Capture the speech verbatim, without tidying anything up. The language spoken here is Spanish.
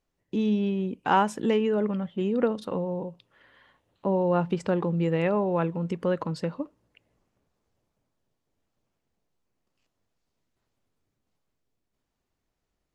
¿Y has leído algunos libros o, o has visto algún video o algún tipo de consejo?